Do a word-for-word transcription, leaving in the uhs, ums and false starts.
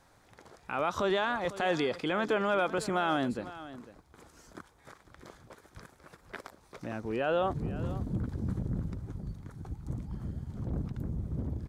Abajo ya está el diez, kilómetro nueve aproximadamente. Venga, cuidado.